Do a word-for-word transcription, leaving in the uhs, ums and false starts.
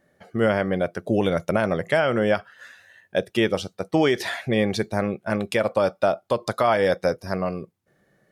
myöhemmin, että kuulin, että näin oli käynyt ja että kiitos, että tuit, niin sitten hän, hän kertoi, että totta kai, että, että hän on